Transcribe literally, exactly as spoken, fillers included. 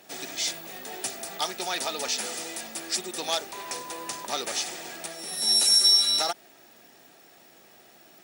আমি তোমায় ভালোবাসি না, শুধু তোমার ভালোবাসি।